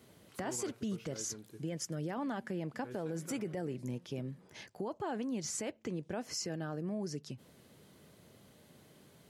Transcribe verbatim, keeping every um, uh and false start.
Tas ir Pīters, viens no jaunākajiem kapelas Dziga dalībniekiem. Kopā viņi ir septiņi profesionāli mūziķi.